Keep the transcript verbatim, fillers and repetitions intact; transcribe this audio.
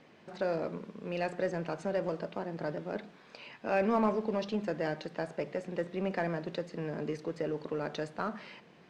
Mi le-ați prezentat, sunt revoltătoare, într-adevăr. Nu am avut cunoștință de aceste aspecte, sunteți primii care mi-aduceți în discuție lucrul acesta.